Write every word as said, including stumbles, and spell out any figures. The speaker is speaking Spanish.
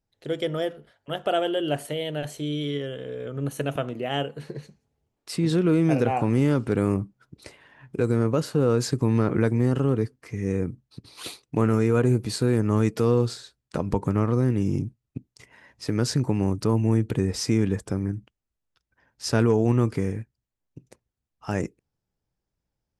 Creo que no es, no es para verlo en la cena, así, eh, en una cena familiar, Sí, yo lo vi para mientras nada. comía, pero lo que me pasa a veces con Ma- Black Mirror es que, bueno, vi varios episodios, no vi todos, tampoco en orden, y se me hacen como todos muy predecibles también. Salvo uno que, ay,